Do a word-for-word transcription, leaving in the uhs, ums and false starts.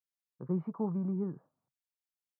Risikovillighed